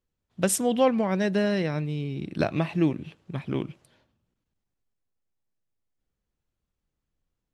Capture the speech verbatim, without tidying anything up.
بس موضوع المعاناة ده يعني لا، محلول محلول.